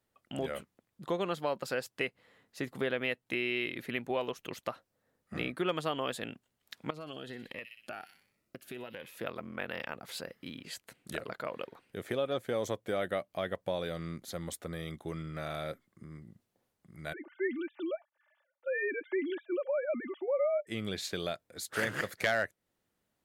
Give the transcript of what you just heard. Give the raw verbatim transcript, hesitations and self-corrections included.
Mutta kokonaisvaltaisesti, sitten kun vielä miettii Philin puolustusta, hmm. niin kyllä mä sanoisin, mä sanoisin että, että Philadelphialle menee N F C East tällä Joo. kaudella. Joo, Philadelphia osoitti aika, aika paljon semmoista niin kuin äh, nä- Englishillä strength of character.